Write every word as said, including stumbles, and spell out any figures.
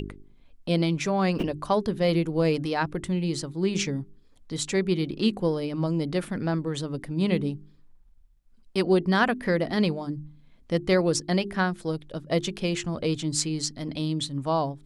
in enjoying in a cultivated way the opportunities of leisure distributed equally among the different members of a community, it would not occur to anyone that there was any conflict of educational agencies and aims involved.